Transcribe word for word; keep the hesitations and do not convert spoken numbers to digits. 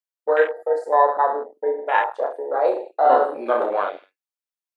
work, first of all, probably bring back Jeffrey Wright. Um, oh, number one.